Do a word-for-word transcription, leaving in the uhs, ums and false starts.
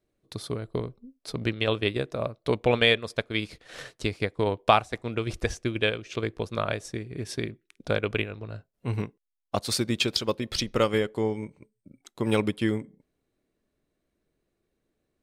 to jsou jako, co by měl vědět a to podle mě je jedno z takových těch jako pár sekundových testů, kde už člověk pozná, jestli, jestli to je dobrý nebo ne. Uh-huh. A co se týče třeba té tý přípravy, jako, jako měl by ti